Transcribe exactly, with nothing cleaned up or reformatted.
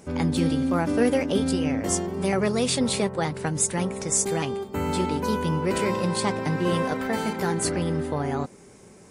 and Judy for a further eight years. Their relationship went from strength to strength, Judy keeping Richard in check and being a perfect on-screen foil.